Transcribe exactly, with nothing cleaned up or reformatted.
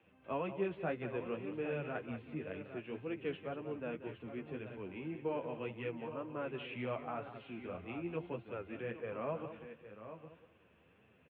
آقای سید ابراهیم رئیسی رئیس جمهور کشورمون در گفتگوی تلفنی با آقای محمد شیاع السودانی نخست وزیر عراق